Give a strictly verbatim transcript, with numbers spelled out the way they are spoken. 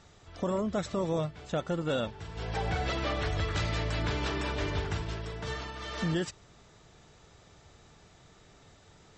qurolni tashlashga chaqirdi.